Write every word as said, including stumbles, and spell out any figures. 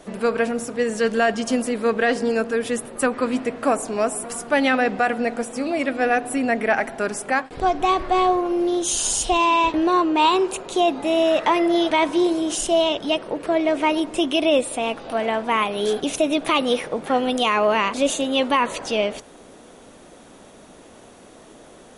Wyobrażam sobie, że dla dziecięcej wyobraźni no to już jest całkowity kosmos. Wspaniałe, barwne kostiumy i rewelacyjna gra aktorska. Podobał mi się moment, kiedy oni bawili się, jak upolowali tygrysa, jak polowali. I wtedy pani ich upomniała, że się nie bawcie.